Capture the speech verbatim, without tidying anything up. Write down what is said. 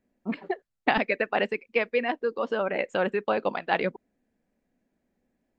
¿Qué te parece? ¿Qué opinas tú co- sobre, sobre este tipo de comentarios?